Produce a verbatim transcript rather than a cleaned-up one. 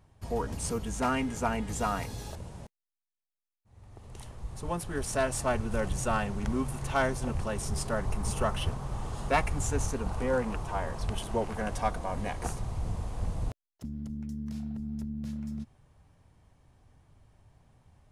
important. So design, design, design. So once we were satisfied with our design, we moved the tires into place and started construction. That consisted of bearing the tires, which is what we're going to talk about next.